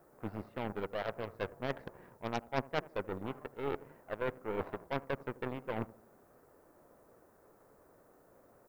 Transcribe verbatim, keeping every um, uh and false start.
position de l'opérateur SatMex, on a trente-quatre satellites et avec euh, ces trente-quatre satellites, on